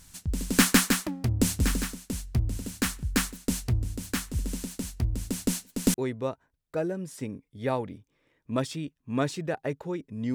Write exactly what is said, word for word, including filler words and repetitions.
ꯑꯣꯏꯕ ꯀꯂꯝꯁꯤꯡ ꯌꯥꯎꯔꯤ꯫ ꯃꯁꯤ ꯃꯁꯤꯗ ꯑꯩꯈꯣꯏ